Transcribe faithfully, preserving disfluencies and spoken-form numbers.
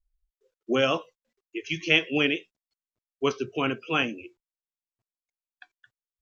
Well, if you can't win it, what's the point of playing it?